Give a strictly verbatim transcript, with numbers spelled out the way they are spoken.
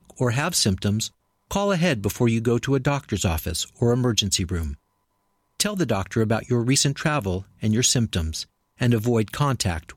or have symptoms, call ahead before you go to a doctor's office or emergency room. Tell the doctor about your recent travel and your symptoms, and avoid contact